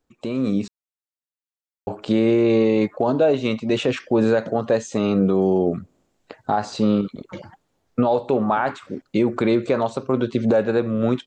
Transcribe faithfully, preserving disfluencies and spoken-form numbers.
Tem isso, porque quando a gente deixa as coisas acontecendo assim no automático, eu creio que a nossa produtividade ela é muito